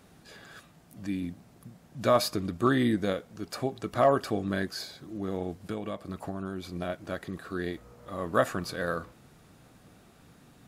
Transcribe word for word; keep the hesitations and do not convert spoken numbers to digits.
the dust and debris that the, tool, the power tool makes will build up in the corners, and that, that can create a reference error.